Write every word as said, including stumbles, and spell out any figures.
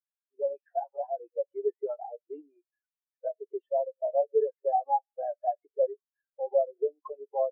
یک خبر حرکتی بسیار عظیمی و به کشور فرا گرفته. اما تاکید داریم مبارزه میکنیم با